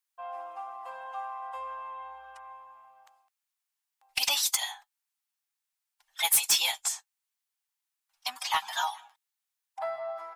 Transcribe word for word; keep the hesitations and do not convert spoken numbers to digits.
Gedichte. Rezitiert im Klangraum.